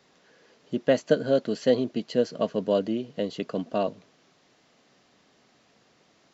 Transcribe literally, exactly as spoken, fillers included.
he pestered her to send him pictures of her body and she complied